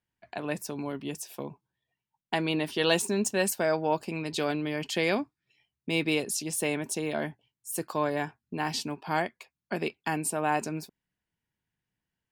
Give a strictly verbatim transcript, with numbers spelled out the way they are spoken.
a little more beautiful. I mean, if you're listening to this while walking the John Muir Trail, maybe it's Yosemite or Sequoia National Park or the Ansel Adams